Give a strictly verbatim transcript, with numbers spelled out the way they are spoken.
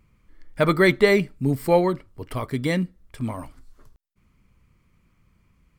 Have a great day. Move forward. We'll talk again tomorrow.